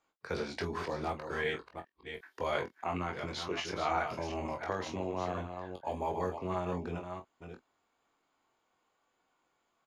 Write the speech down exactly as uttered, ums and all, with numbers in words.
because it's due for an upgrade. But I'm not gonna switch to the iPhone on my personal line. On my work line, I'm gonna